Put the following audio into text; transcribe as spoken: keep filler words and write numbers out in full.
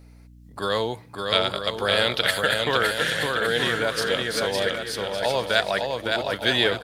grow, grow uh, a brand, uh, a brand, or, or, or any of that stuff. So like, so like all of that, like all of that, like video.